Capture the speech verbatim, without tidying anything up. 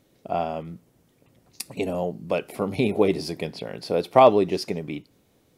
Um, you know, but for me, weight is a concern. So it's probably just going to be